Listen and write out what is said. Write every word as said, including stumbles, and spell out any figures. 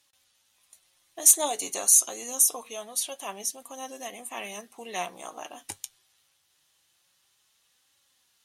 مثل آدیداس، آدیداس اقیانوس را تمیز میکند و در این فرآیند پول در میآورد.